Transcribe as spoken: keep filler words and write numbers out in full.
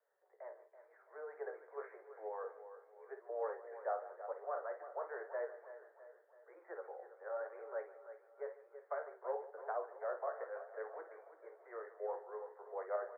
and he's really going to be pushing for even more in two thousand twenty-one. And I just wonder if that's reasonable. You know what I mean? Like, yes, he finally broke the thousand yard mark, and there, there would be, in theory, more room for more yards